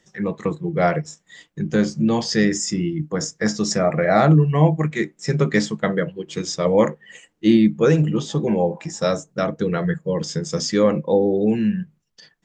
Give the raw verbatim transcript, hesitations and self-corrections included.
en otros lugares. Entonces, no sé si pues esto sea real o no, porque siento que eso cambia mucho el sabor y puede incluso como quizás darte una mejor sensación o un